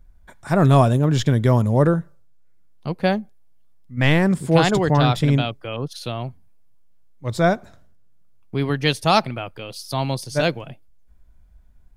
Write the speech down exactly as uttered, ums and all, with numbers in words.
I don't know. I think I'm just going to go in order. Okay. Man forced to quarantine. Kind of were talking about ghosts, so. What's that? We were just talking about ghosts. It's almost a segue. That,